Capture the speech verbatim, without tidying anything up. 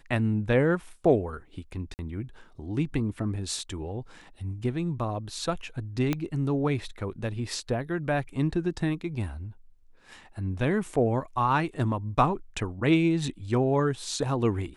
And therefore," he continued, leaping from his stool, and giving Bob such a dig in the waistcoat that he staggered back into the tank again, "and therefore I am about to raise your salary."